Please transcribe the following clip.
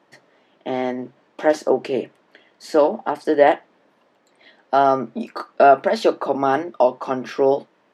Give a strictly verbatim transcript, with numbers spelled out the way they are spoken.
and press OK. So after that, um, you, uh, press your command or control